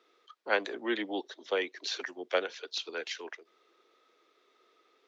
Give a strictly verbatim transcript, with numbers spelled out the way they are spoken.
and it really will convey considerable benefits for their children.